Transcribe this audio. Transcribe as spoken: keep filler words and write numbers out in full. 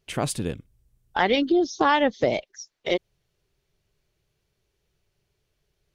trusted him. I didn't get side effects.